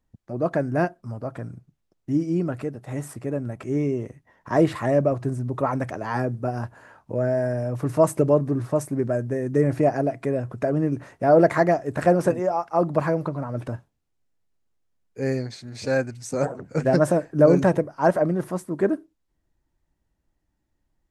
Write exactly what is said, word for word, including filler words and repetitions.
الموضوع كان، لا الموضوع كان ليه قيمة كده، تحس كده انك ايه، عايش حياة بقى، وتنزل بكرة عندك ألعاب بقى. و- وفي الفصل برضو، الفصل بيبقى دا- دايما فيها قلق كده. كنت أمين ال... يعني أقول لك حاجة، تخيل مثلا ايه أ- أكبر حاجة ممكن أكون عملتها. ايه، مش مش قادر بصراحة. يعني مثلا لو أنت قول. هتبقى عارف أمين الفصل وكده.